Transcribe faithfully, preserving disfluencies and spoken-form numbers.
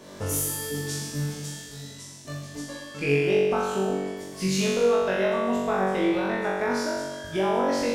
¿Qué pasó? Si siempre batallábamos para que ayudaran en la casa y ahora ese